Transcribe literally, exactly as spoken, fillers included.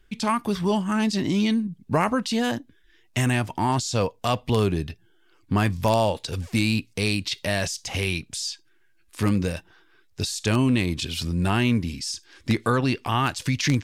You talk with Will Hines and Ian Roberts yet? And I've also uploaded my vault of V H S tapes from the, the Stone Ages, the nineties, the early aughts, featuring